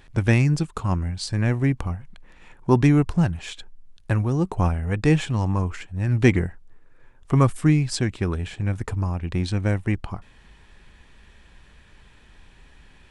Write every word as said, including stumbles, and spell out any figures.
the veins of commerce in every part will be replenished and will acquire additional motion and vigor from a free circulation of the commodities of every part.